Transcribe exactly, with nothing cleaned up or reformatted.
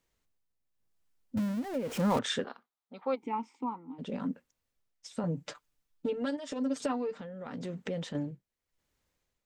嗯，那个也挺好吃的。你会加蒜吗？这样的蒜头，你焖的时候那个蒜会很软，就变成